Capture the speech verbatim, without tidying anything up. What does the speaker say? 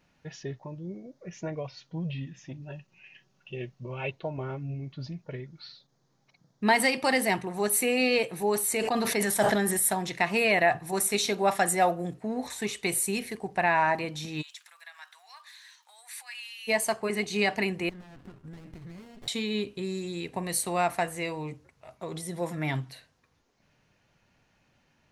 vai ser quando esse negócio explodir, assim, né? Porque vai tomar muitos empregos. Mas aí, por exemplo, você, você quando fez essa transição de carreira, você chegou a fazer algum curso específico para a área de, de programador? Ou foi essa coisa de aprender na internet e começou a fazer o, o desenvolvimento?